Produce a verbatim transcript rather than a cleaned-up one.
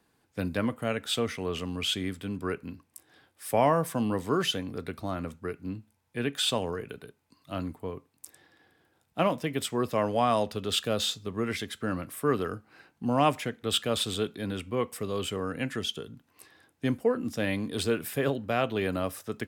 than democratic socialism received in Britain. Far from reversing the decline of Britain, it accelerated it." Unquote. I don't think it's worth our while to discuss the British experiment further. Moravcsik discusses it in his book for those who are interested. The important thing is that it failed badly enough that the